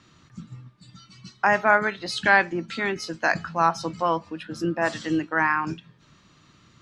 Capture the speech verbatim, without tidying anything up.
I have already described the appearance of that colossal bulk which was embedded in the ground.